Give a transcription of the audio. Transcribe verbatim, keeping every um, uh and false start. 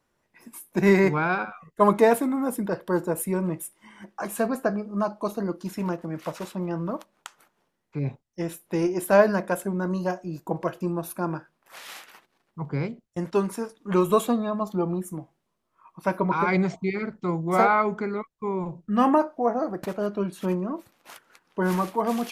Este, wow. Como que hacen unas interpretaciones. Ay, ¿sabes también una cosa loquísima que me pasó soñando? ¿Qué? Este, estaba en la casa de una amiga y compartimos cama. Ok. Entonces, los dos soñamos lo mismo. O sea, como que, Ay, no es cierto. o sea, Wow, qué loco. no me acuerdo de qué trató el sueño, pero me acuerdo mucho